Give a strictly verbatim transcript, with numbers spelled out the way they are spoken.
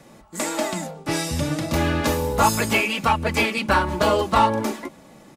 Bop-a-diddy, bop-a-diddy, bumble bop.